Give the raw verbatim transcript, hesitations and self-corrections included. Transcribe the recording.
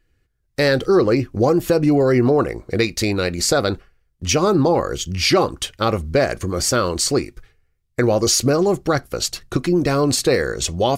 And early one February morning in eighteen ninety-seven, John Mars jumped out of bed from a sound sleep, and while the smell of breakfast cooking downstairs wafted